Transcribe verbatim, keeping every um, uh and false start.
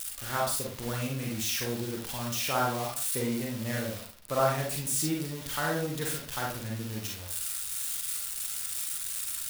Perhaps the blame may be shouldered upon Shylock, Fagin, and Merrill, but I had conceived an entirely different type of individual.